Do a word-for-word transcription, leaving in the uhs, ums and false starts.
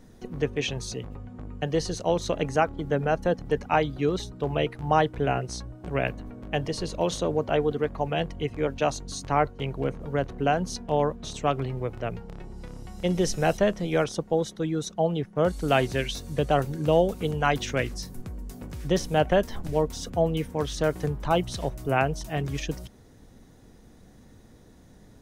deficiency. And this is also exactly the method that I use to make my plants red. And this is also what I would recommend if you're just starting with red plants or struggling with them. In this method, you are supposed to use only fertilizers that are low in nitrates. This method works only for certain types of plants, and you should